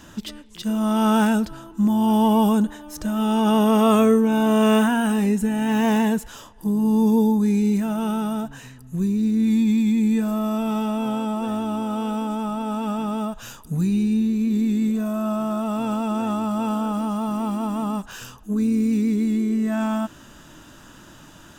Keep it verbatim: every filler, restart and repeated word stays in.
Each child morn star rises, who we are, we are, we are, we are.